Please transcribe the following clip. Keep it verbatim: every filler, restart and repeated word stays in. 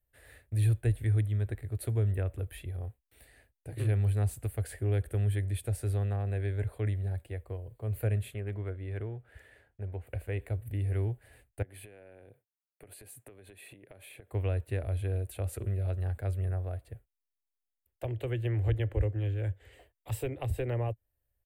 když ho teď vyhodíme, tak jako co budeme dělat lepšího. Takže hmm. možná se to fakt schyluje k tomu, že když ta sezóna nevyvrcholí v nějaký jako konferenční ligu ve výhru, nebo v F A Cup výhru, takže prostě se to vyřeší až jako v létě a že třeba se udělat nějaká změna v létě. Tam to vidím hodně podobně, že asi, asi nemá